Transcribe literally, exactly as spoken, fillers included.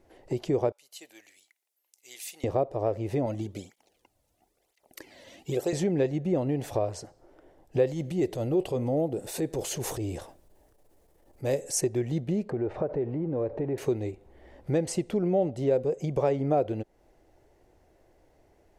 et qui aura pitié de lui. Et il finira par arriver en Libye. Il résume la Libye en une phrase. La Libye est un autre monde fait pour souffrir. Mais c'est de Libye que le Fratellino a téléphoné, même si tout le monde dit à Ibrahima de ne